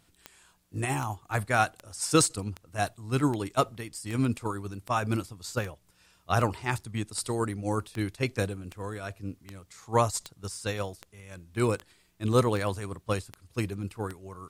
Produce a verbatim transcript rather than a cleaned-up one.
Now I've got a system that literally updates the inventory within five minutes of a sale. I don't have to be at the store anymore to take that inventory. I can, you know, trust the sales and do it. And literally, I was able to place a complete inventory order